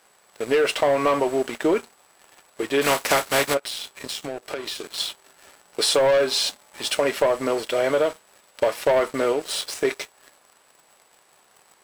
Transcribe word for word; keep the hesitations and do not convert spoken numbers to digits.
The nearest whole number will be good. We do not cut magnets in small pieces. The size is twenty-five mils diameter by five mils thick